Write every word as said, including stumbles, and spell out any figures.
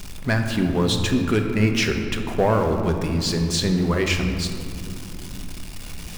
Matthew was too good-natured to quarrel with these insinuations.